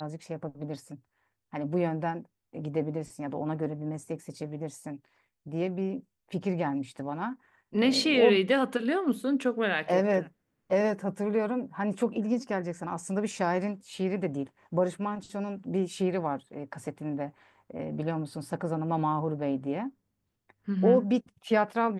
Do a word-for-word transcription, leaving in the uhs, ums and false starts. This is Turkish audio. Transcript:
birazcık şey yapabilirsin. Hani bu yönden gidebilirsin ya da ona göre bir meslek seçebilirsin diye bir fikir gelmişti bana. Ne Ee, o şiiriydi hatırlıyor musun? Çok merak evet ettim. evet hatırlıyorum. Hani çok ilginç gelecek sana. Aslında bir şairin şiiri de değil. Barış Manço'nun bir şiiri var e, kasetinde. E, biliyor musun? Sakız Hanım'a Mahur Bey diye. Hı hı. O bir tiyatral bir